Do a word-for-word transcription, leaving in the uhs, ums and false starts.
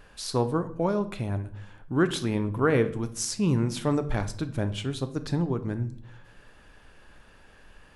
silver oil can, richly engraved with scenes from the past adventures of the Tin Woodman.